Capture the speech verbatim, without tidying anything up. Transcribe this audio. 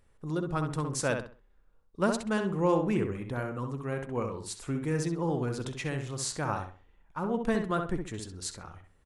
And Limpang Tung said, "Lest men grow weary down on the great worlds through gazing always at a changeless sky, I will paint my pictures in the sky.